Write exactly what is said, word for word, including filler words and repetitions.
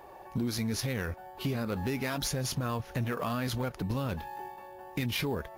Losing his hair, he had a big abscess mouth and her eyes wept blood. In short,